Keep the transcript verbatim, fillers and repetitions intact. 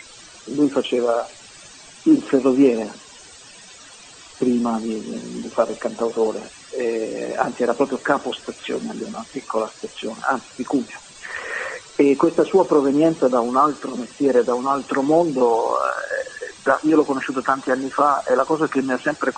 lui faceva il ferroviere prima di, di fare il cantautore, eh, anzi era proprio capostazione di una piccola stazione, anzi di Cuneo. E questa sua provenienza da un altro mestiere, da un altro mondo, eh, da, io l'ho conosciuto tanti anni fa, e la cosa che mi ha sempre